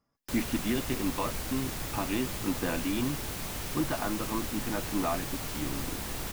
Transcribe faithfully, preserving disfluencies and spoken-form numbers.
Sie studierte in Boston, Paris und Berlin unter anderem internationale Beziehungen.